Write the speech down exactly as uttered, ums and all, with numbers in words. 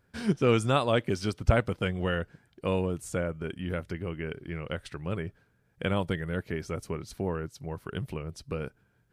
So it's not like it's just the type of thing where, oh, it's sad that you have to go get, you know, extra money. And I don't think in their case that's what it's for. It's more for influence. But